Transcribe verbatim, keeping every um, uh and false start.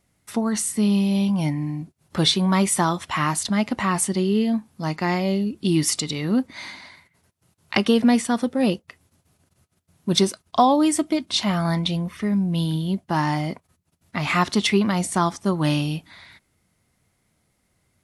forcing and pushing myself past my capacity like I used to do, I gave myself a break, which is always a bit challenging for me, but I have to treat myself the way